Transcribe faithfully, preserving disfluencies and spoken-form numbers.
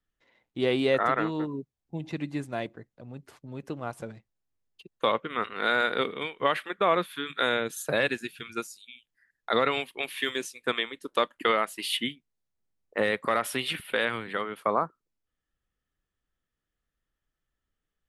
E aí é Caramba, tudo com tiro de sniper. É muito, muito massa, velho. que top, mano. É, eu, eu, eu acho muito da hora filme, é, séries e filmes assim. Agora, um, um filme assim também muito top que eu assisti é Corações de Ferro, já ouviu falar?